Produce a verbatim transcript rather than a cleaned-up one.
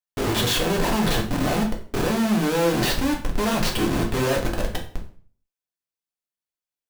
which is sort of hard to night, then you'll stop blasting with your appetite.